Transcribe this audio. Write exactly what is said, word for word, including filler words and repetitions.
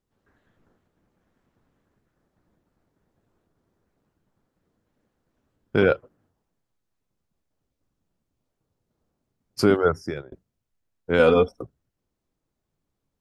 Ja, zu investieren. Ja, das,